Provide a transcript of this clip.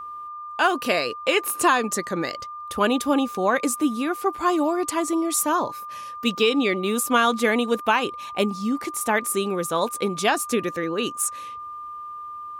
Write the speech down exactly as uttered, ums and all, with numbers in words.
Okay, it's time to commit. twenty twenty-four is the year for prioritizing yourself. Begin your new smile journey with Byte, and you could start seeing results in just two to three weeks.